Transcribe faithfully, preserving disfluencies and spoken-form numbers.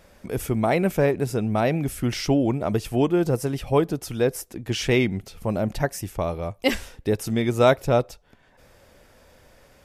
Für meine Verhältnisse in meinem Gefühl schon, aber ich wurde tatsächlich heute zuletzt geshamed von einem Taxifahrer, der zu mir gesagt hat,